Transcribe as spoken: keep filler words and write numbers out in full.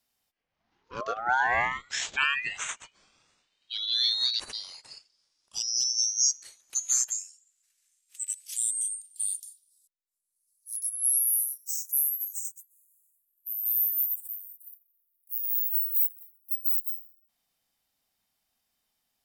The strongest.